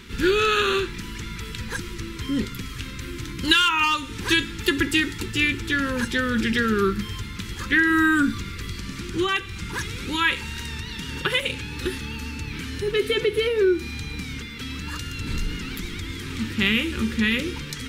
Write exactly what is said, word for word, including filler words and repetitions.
No! What? Why? Wait! Okay, okay.